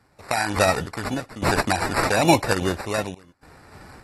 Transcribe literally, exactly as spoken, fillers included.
finds out because nothing this massive. I'm okay with whoever wins.